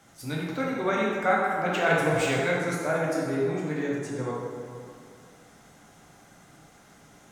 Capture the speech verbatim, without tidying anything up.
Но никто не говорит, как начать вообще, как заставить тебя, и нужно ли это тебе.